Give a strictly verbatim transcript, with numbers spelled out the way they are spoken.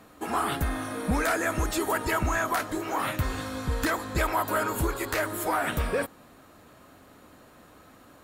Mulale muchi wote mwe batumwa. Te moi kwenu futi te kufwa.